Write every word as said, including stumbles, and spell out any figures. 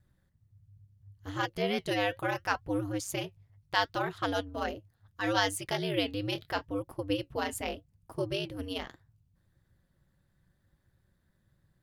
হাতেৰে তৈয়াৰ কৰা কাপোৰ হৈছে তাঁতৰ শালত বয় আৰু আজিকালি ৰেডিমেড কাপোৰ খুবেই পোৱা যায়, খুবেই ধুনীয়া।